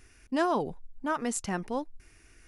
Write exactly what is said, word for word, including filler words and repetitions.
No, not Miss Temple.